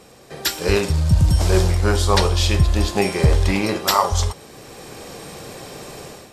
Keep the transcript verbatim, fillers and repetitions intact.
They let me hear some of the shit that this nigga had did, and I was